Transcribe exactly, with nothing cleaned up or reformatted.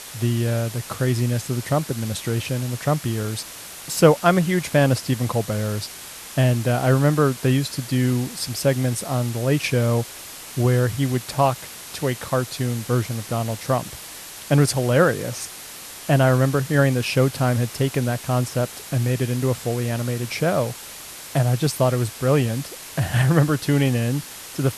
the uh, the craziness of the Trump administration and the Trump years. So I'm a huge fan of Stephen Colbert's, and uh, I remember they used to do some segments on The Late Show where he would talk to a cartoon version of Donald Trump, and it was hilarious. And I remember hearing that Showtime had taken that concept and made it into a fully animated show, and I just thought it was brilliant. And I remember tuning in to the